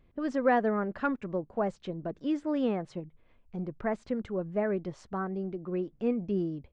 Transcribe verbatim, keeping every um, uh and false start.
It was a rather uncomfortable question, but easily answered, and depressed him to a very desponding degree indeed.